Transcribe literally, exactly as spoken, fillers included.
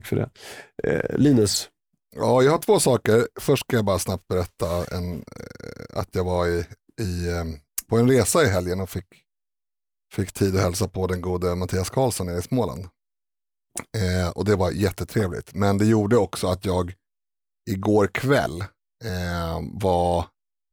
för det. Eh, Linus? Ja, jag har två saker. Först ska jag bara snabbt berätta en, att jag var i, i, på en resa i helgen och fick, fick tid att hälsa på den gode Mattias Karlsson i Småland. Eh, och det var jättetrevligt. Men det gjorde också att jag igår kväll eh, var